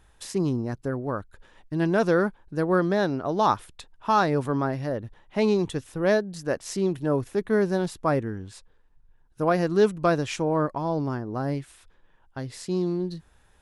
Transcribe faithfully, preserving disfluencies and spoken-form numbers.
singing at their work. In another there were men aloft, high over my head, hanging to threads that seemed no thicker than a spider's. Though I had lived by the shore all my life, I seemed